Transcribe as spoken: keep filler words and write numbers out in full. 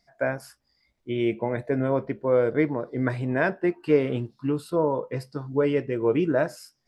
y con este nuevo tipo de ritmo. Imagínate que incluso estos güeyes de gorilas